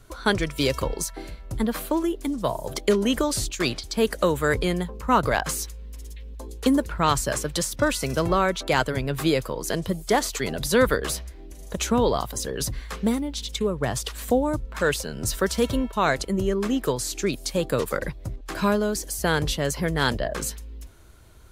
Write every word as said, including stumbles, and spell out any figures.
one hundred vehicles, and a fully involved illegal street takeover in progress. In the process of dispersing the large gathering of vehicles and pedestrian observers, patrol officers managed to arrest four persons for taking part in the illegal street takeover. Carlos Sanchez Hernandez,